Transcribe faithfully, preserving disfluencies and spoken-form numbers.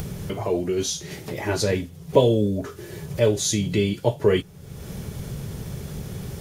holders. It has a bold L C D operating